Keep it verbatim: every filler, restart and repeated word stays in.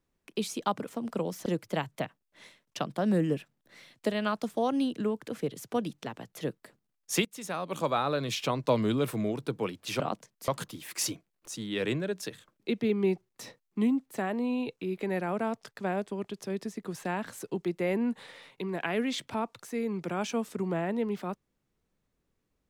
ist sie aber vom Grossen zurückgetreten. Chantal Müller. Der Renato Forni schaut auf ihr Politleben zurück. Seit sie selber wählen kann, ist Chantal Müller vom Murten politisch aktiv gewesen. Sie erinnert sich. Ich bin mit neunzehn in Generalrat gewählt worden, zweitausendsechs, und bin dann in einem Irish Pub in Brașov, Rumänien. Mein Vater